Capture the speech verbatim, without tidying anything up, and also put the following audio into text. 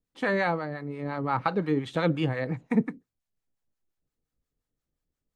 مش هي يعني مع حد بيشتغل بيها يعني.